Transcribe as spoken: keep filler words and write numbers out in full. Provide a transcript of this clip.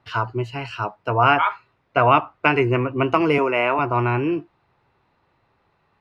ครับ ไม่ใช่ครับ แต่ว่า ฮะ? แต่ว่าการตัดสินใจมัน มันต้องเร็วแล้วอะตอนนั้น